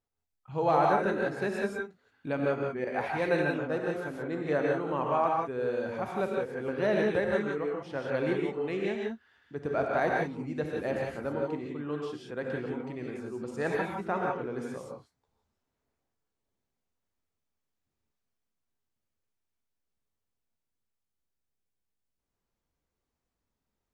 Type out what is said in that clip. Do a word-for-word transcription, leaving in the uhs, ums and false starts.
هو عادة أساسا لما ب- أحيانا لما دايما الفنانين بيعملوا مع بعض آه، حفلة، في في الغالب دايما بيروحوا مشغلين أغنية بتبقى بتاعتهم جديدة في الآخر، فده ممكن يكون لونش التراك اللي ممكن ينزلوه. بس هي الحفلة دي اتعملت ولا لسه أصلا؟